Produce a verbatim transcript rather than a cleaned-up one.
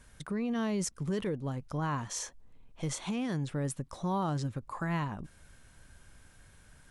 His green eyes glittered like glass. His hands were as the claws of a crab.